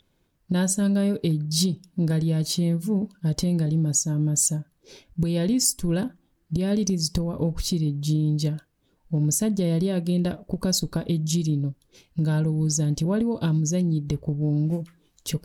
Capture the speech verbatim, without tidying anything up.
n'asangayo eggi nga lya kyenvu ate nga limasaamasa. Bwe yalisitula lyali lizitowa okukira ejjinja. Omusajja yali agenda kukasuka eggi lino ng'alowooza nti waliwo amuzannyidde ku bwongo.